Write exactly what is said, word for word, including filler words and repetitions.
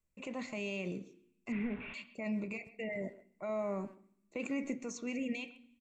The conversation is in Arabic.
كده خيال. كان بجد. اه. فكرة التصوير هناك